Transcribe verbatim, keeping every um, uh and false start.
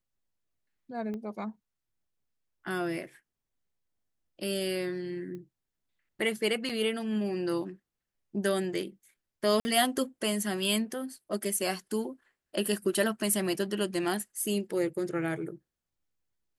Dale, te toca. A ver. em, ¿Prefieres vivir en un mundo donde todos lean tus pensamientos o que seas tú el que escucha los pensamientos de los demás sin poder controlarlo?